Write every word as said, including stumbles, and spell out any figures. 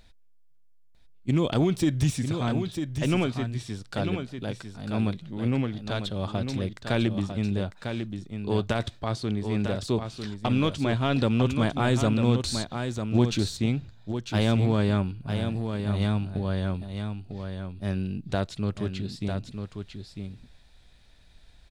You know, I won't say this is you know, hand. I won't say this I normally is say hand. This is Caleb. I normally say like this is I normally like, we normally I touch our hearts like Caleb is in there. Caleb is in there. Or that person is in there. So I'm not my hand, I'm not my eyes, I'm not my eyes, I'm what you're seeing. What I am who I am. I am who I am. I am who I am. I am who I am. And that's not what you're seeing. That's not what you're seeing.